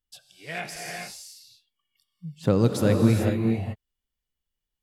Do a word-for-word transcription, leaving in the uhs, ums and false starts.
Yes. So it looks like we